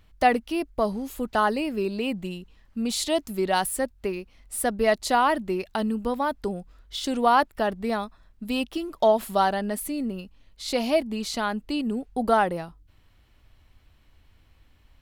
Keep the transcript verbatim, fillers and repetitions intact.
ਤੜਕੇ ਪਹੁ ਫੁਟਾਲੇ ਵੇਲੇ ਦੀ ਮਿਸ਼ਰਤ ਵਿਰਾਸਤ ਤੇ ਸੱਭਿਆਚਾਰ ਦੇ ਅਨੁਭਵਾਂ ਤੋਂ ਸ਼ੁਰੂਆਤ ਕਰਦਿਆਂ ਵੇਕਿੰਗ ਆਫ਼ ਵਾਰਾਣਸੀ ਨੇ ਸ਼ਹਿਰ ਦੀ ਸ਼ਾਂਤੀ ਨੂੰ ਉਘਾੜਿਆ।